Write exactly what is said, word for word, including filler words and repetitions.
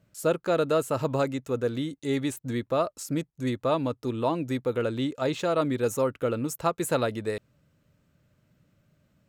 ಸರ್ಕಾರದ ಸಹಭಾಗಿತ್ವದಲ್ಲಿ ಏವಿಸ್ ದ್ವೀಪ, ಸ್ಮಿತ್ ದ್ವೀಪ ಮತ್ತು ಲಾಂಗ್ ದ್ವೀಪಗಳಲ್ಲಿ ಐಷಾರಾಮಿ ರೆಸಾರ್ಟ್ಗಳನ್ನು ಸ್ಥಾಪಿಸಲಾಗಿದೆ.